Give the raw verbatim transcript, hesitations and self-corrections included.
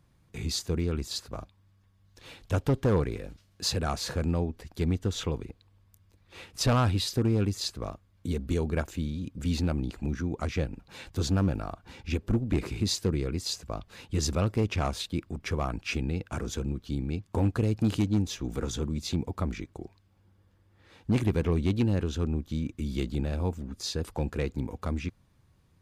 historie lidstva. Tato teorie se dá shrnout těmito slovy. Celá historie lidstva je biografií významných mužů a žen. To znamená, že průběh historie lidstva je z velké části určován činy a rozhodnutími konkrétních jedinců v rozhodujícím okamžiku. Někdy vedlo jediné rozhodnutí jediného vůdce v konkrétním okamžiku